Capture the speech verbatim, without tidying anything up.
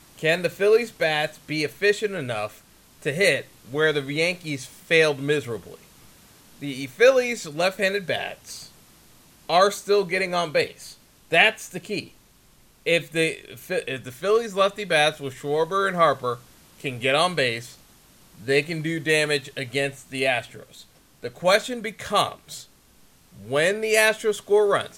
Can the Phillies' bats be efficient enough to hit where the Yankees failed miserably? The Phillies' left-handed bats are still getting on base. That's the key. If the if the Phillies' lefty bats with Schwarber and Harper can get on base, they can do damage against the Astros. The question becomes, when the Astros score runs,